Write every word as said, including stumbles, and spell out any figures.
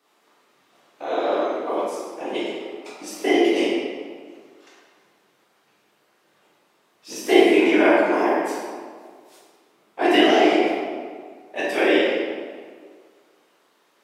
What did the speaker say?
Um, wat? Nee, de tekening. Het is de tekening die we hebben gemaakt. Uit deel één en twee.